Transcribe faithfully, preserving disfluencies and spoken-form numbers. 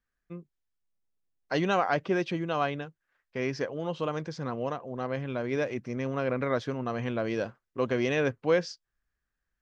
Mm, Hay una, es que de hecho hay una vaina que dice, uno solamente se enamora una vez en la vida y tiene una gran relación una vez en la vida. Lo que viene después